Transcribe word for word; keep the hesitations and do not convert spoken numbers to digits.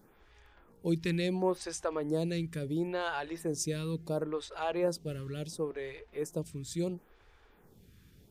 Hoy tenemos esta mañana en cabina al licenciado Carlos Arias para hablar sobre esta función.